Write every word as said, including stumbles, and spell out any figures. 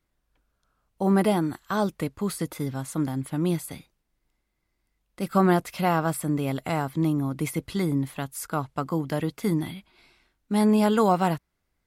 Och med den allt det positiva som den för med sig. Det kommer att krävas en del övning och disciplin för att skapa goda rutiner. Men jag lovar att